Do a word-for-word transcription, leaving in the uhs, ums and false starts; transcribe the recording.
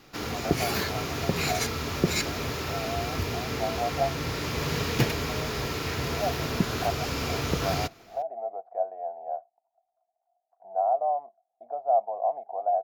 Mandy mögött kell élnie. Nálam igazából amikor lehet